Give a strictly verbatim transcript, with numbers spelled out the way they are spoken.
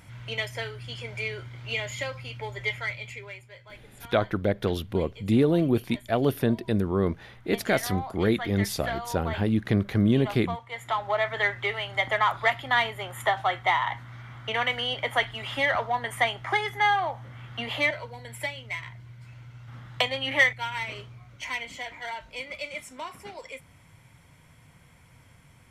you know, so he can do, you know, show people the different entryways, but like it's not Doctor Bechtel's book, like, Dealing with the Elephant in the Room, it's in got general, some great like insights so, on like, how you can communicate. You know, focused on whatever they're doing, that they're not recognizing stuff like that. You know what I mean? It's like you hear a woman saying, please no. You hear a woman saying that. And then you hear a guy trying to shut her up. And, and it's muffled. It's